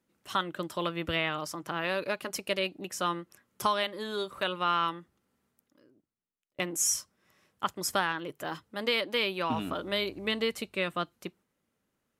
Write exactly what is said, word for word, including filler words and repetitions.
handkontroller vibrerar och sånt här. Jag, jag kan tycka det liksom tar en ur själva ens atmosfären lite. Men det, det är jag mm. för. Men, men det tycker jag för att typ,